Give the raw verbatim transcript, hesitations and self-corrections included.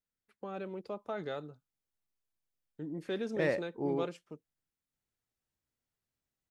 Tipo, uma área muito apagada. Infelizmente, É, né? Embora, o, tipo,